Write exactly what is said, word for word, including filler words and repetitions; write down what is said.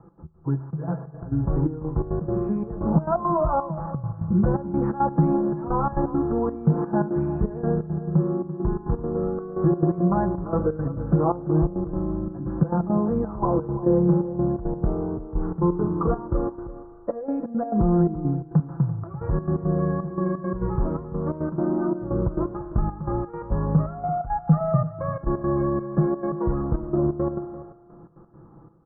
with death and zeal. She is well loved, many happy times we have shared. Visiting my brother in Scotland and family holidays. Photographs, a memory.